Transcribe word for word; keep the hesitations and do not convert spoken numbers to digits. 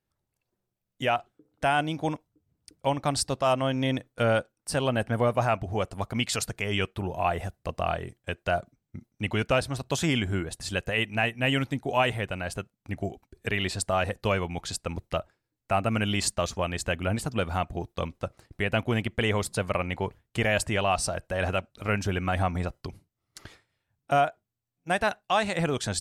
Ja tämä niin kuin on myös tota, noin niin, ö, sellainen, että me voidaan vähän puhua, että vaikka miksi jostakin ei ole tullut aihetta tai että niin kuin jotain semmoista tosi lyhyesti, sille, että ei, nämä, nämä ei ole nyt niin kuin aiheita näistä niin kuin erillisestä aihe- toivomuksista, mutta tämä on tämmöinen listaus vaan niistä, ja kyllä niistä tulee vähän puhuttua, mutta pidetään kuitenkin pelihousut sen verran niin kuin kireästi jalassa, että ei lähdetä rönsyilemään ihan mihin sattuu. Ö, näitä aihe-ehdotuksia